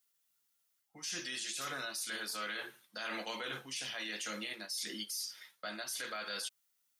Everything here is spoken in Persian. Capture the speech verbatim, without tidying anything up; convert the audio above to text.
هوش دیجیتال نسل هزاره در مقابل هوش هیجانی نسل ایکس و نسل بعد از